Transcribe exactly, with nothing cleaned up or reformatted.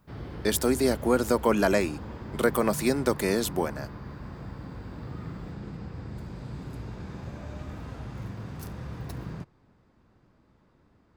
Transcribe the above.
Estoy de acuerdo con la ley, reconociendo que es buena.